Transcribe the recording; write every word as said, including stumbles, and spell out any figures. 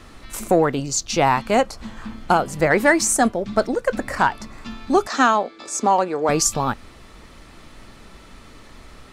forties jacket. Uh, it's very, very simple, but look at the cut. Look how small your waistline.